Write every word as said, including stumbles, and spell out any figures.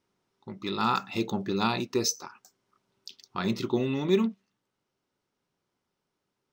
Compilar, recompilar e testar. Ó, entre com um número.